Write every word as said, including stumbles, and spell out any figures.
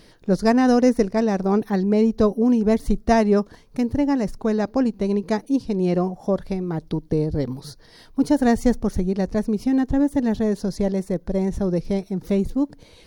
Los ganadores del galardón al mérito universitario que entrega la Escuela Politécnica Ingeniero Jorge Matute Remus. Muchas gracias por seguir la transmisión a través de las redes sociales de Prensa U D G en Facebook,